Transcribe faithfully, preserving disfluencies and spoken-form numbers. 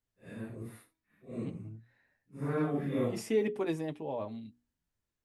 É, um, um, não é uma E opinião. se ele, por exemplo, ó, um-